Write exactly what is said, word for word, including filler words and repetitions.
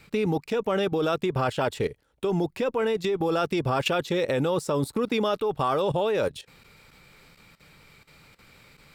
તે મુખ્યપણે બોલાતી ભાષા છે તો મુખ્યપણે જે બોલાતી ભાષા છે એનો સંસ્કૃતિમાં તો ફાળો હોય જ.